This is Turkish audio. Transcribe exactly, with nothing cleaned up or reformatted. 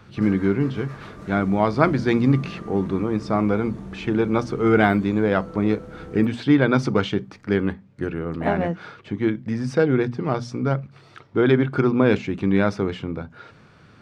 Kimini görünce yani muazzam bir zenginlik olduğunu, insanların bir şeyleri nasıl öğrendiğini ve yapmayı, endüstriyle nasıl baş ettiklerini görüyorum yani. Evet. Çünkü dizisel üretim aslında böyle bir kırılma yaşıyor İkinci Dünya Savaşı'nda.